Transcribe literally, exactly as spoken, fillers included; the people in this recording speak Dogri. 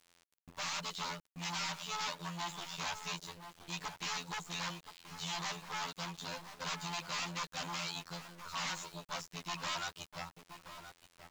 बादशाह मीनाक्षी उन्नीस सौ छियासी च एक तेलुगु फिल्म जीवन पोरतम च रजनीकांत कन्नै एक खास उपस्थिति गाना कीता।